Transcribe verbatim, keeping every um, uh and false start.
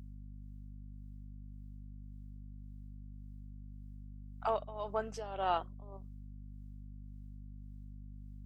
어어 뭔지 알아. 어.